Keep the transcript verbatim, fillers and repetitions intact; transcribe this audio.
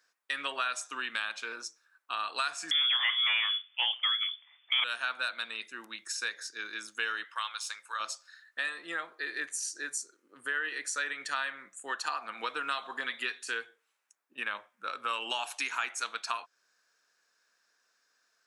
in the last three matches. Uh, last season, to have that many through week six is, is very promising for us. And, you know, it, it's it's a very exciting time for Tottenham. Whether or not we're going to get to, you know, the, the lofty heights of a top